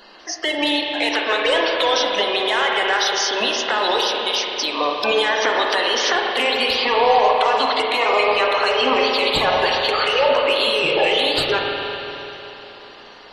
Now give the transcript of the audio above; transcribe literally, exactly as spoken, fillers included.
Этот момент тоже для меня, для нашей семьи стал очень ощутимым. Меня зовут Алиса. Прежде всего, продукты первой необходимости, в частности, хлеб и лично